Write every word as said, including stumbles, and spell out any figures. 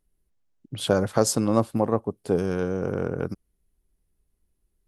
مش عارف، حاسس ان انا في مرة كنت آه،